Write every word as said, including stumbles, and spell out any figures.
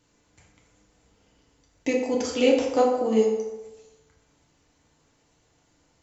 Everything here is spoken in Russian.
пекут хлеб в кокуе